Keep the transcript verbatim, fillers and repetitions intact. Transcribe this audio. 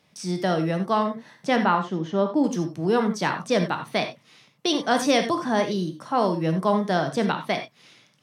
职的员工，健保署说雇主不用缴健保费，并而且不可以扣员工的健保费。